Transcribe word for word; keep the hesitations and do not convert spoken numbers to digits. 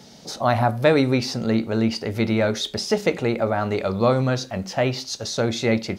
I have very recently released a video specifically around the aromas and tastes associated